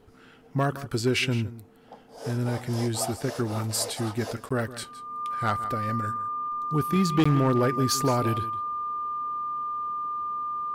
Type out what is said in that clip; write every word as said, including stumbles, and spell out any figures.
mark the position, and then I can use the thicker ones to get the correct half diameter. With these being more lightly slotted,